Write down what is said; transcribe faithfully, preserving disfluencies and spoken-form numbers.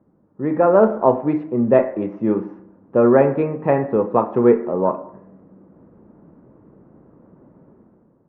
Regardless of which index is used, the ranking tends to fluctuate a lot.